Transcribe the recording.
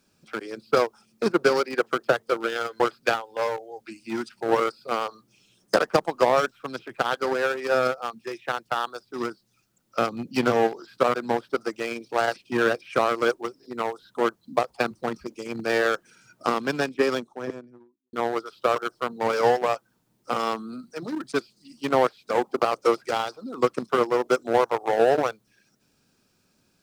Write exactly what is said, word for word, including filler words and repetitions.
And so his ability to protect the rim, works down low, will be huge for us. Um, got a couple guards from the Chicago area. Um, Jay Sean Thomas, who was, um, you know, started most of the games last year at Charlotte, with, you know, scored about ten points a game there. Um, and then Jalen Quinn, who, you know, was a starter from Loyola. Um, and we were just, you know, stoked about those guys, and they're looking for a little bit more of a role. And